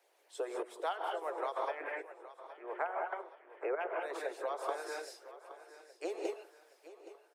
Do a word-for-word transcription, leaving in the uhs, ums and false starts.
So you start from a droplet, you have evaporation process in, in